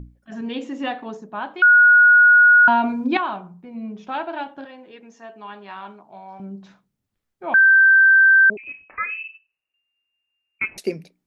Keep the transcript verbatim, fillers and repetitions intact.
Also nächstes Jahr große Party. Ähm, ja, bin Steuerberaterin eben seit neun Jahren und ja. Stimmt.